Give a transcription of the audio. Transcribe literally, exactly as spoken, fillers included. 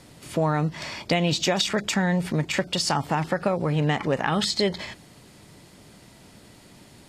Forum. Denny's just returned from a trip to South Africa where he met with ousted